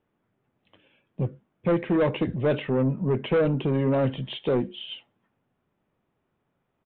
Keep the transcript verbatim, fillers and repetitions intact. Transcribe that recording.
The patriotic veteran returned to the United States.